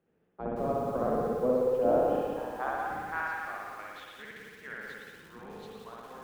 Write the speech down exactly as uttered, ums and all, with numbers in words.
I thought Christ was judge.